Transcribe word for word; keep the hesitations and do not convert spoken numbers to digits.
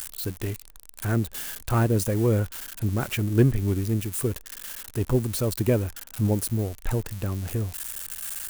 said Dick, and, tired as they were, and Matcham limping with his injured foot, they pulled themselves together and once more pelted down the hill.